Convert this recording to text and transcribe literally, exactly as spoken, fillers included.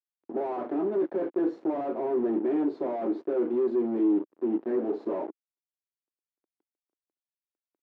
block. I'm going to cut this slot on the bandsaw instead of using the, the table saw.